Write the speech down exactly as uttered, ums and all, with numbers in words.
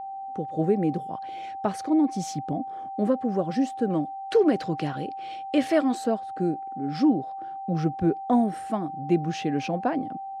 pour prouver mes droits. Parce qu'en anticipant, on va pouvoir justement tout mettre au carré et faire en sorte que le jour où je peux enfin déboucher le champagne,